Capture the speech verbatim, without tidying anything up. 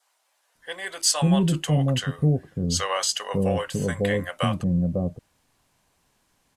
He needed someone to talk to, so as to avoid thinking about